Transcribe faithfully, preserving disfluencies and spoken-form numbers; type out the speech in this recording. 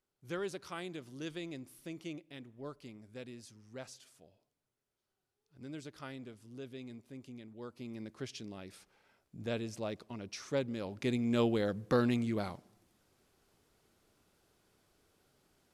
There is a kind of living and thinking and working that is restful. And then there's a kind of living and thinking and working in the Christian life that is like on a treadmill, getting nowhere, burning you out.